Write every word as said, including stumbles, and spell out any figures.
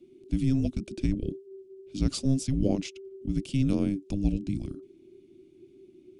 Vivian looked at the table. His Excellency watched with a keen eye the little dealer.